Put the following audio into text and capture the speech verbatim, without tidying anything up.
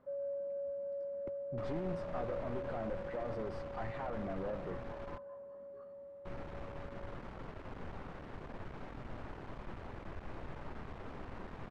Jeans are the only kind of trousers I have in my wardrobe.